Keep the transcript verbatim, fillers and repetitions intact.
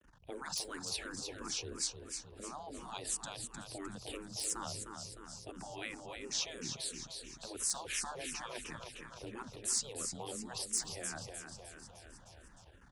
a rustling through the bushes, an elf high stuff before the king's son, a boy in white shoes, and with so sharp a jacket that one could see what long wrists he had.